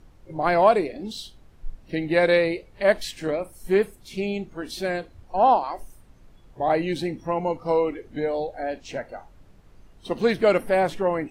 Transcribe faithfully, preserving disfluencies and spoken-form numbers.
my audience can get a extra fifteen percent off by using promo code BILL at checkout. So please go to fast growing